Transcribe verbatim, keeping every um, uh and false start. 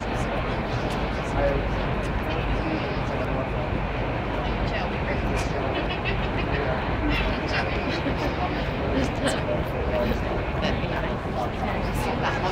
That'd be nice.